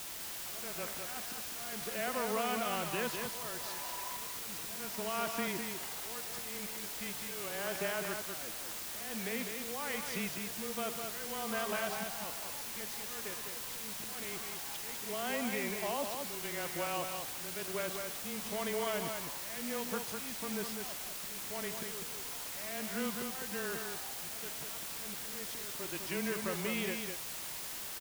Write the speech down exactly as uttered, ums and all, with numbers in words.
One of the fastest times ever run on this course. Dennis Selassie, fourteen fifty-two, as advertised. And Nathan White, he's moved up very well in that last mile. He gets started at fifteen twenty. Jake Linding also moving up well in the Midwest, fifteen twenty-one. Daniel Pertwee from the fifteen twenty-two. Andrew Gardner, another top ten finisher for the junior from Meade.